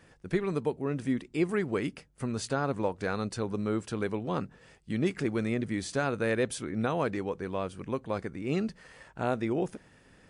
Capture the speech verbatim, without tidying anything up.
The people in the book were interviewed every week from the start of lockdown until the move to level one. Uniquely, when the interviews started, they had absolutely no idea what their lives would look like at the end. Uh, the author